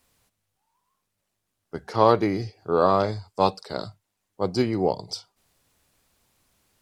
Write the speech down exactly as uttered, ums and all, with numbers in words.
Bacardi, rye, vodka, what do you want?